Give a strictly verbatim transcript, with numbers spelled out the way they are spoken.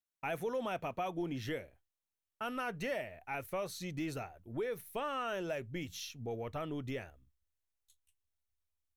I follow my papa go Niger, and na there I first see desert wey fine like beach but water no dey am.